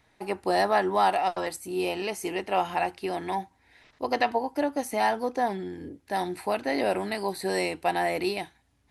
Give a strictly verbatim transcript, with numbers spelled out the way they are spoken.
que pueda evaluar a ver si él le sirve trabajar aquí o no. Porque tampoco creo que sea algo tan, tan fuerte llevar un negocio de panadería.